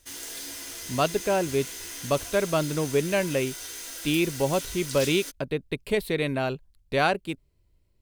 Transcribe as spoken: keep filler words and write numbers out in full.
ਮੱਧਕਾਲ ਵਿੱਚ ਬਖ਼ਤਰਬੰਦ ਨੂੰ ਵਿੰਨ੍ਹਣ ਲਈ ਤੀਰ ਬਹੁਤ ਹੀ ਬਰੀਕ ਅਤੇ ਤਿੱਖੇ ਸਿਰੇ ਨਾਲ ਤਿਆਰ ਕੀਤੇ